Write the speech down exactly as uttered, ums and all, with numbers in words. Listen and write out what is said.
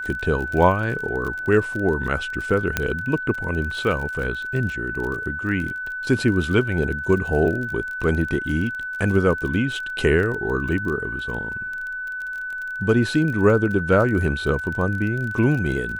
could tell why or wherefore Master Featherhead looked upon himself as injured or aggrieved, since he was living in a good hole with plenty to eat and without the least care or labor of his own. But he seemed rather to value himself upon being gloomy and